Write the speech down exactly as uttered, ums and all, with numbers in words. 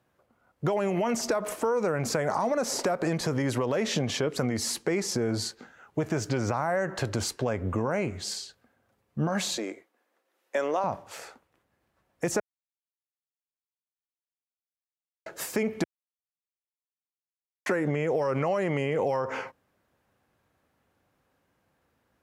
going one step further and saying, I want to step into these relationships and these spaces with this desire to display grace, mercy, and love. It's a think to frustrate me or annoy me or